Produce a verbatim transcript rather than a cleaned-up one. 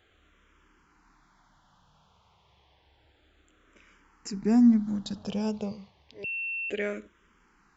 тебя не будет рядом не зря